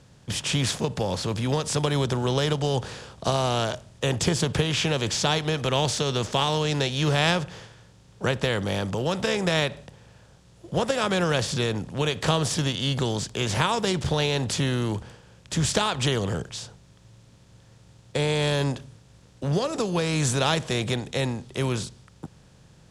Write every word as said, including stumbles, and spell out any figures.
It's Chiefs football. So if you want somebody with a relatable uh, anticipation of excitement, but also the following that you have, right there, man. But one thing that, one thing I'm interested in when it comes to the Eagles is how they plan to, to stop Jalen Hurts. And one of the ways that I think, and, and it was